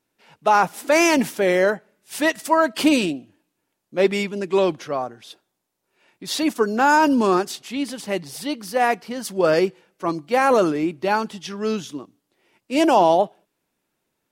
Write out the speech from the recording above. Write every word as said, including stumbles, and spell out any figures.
by fanfare fit for a king, maybe even the Globetrotters. You see, for nine months, Jesus had zigzagged his way from Galilee down to Jerusalem. In all,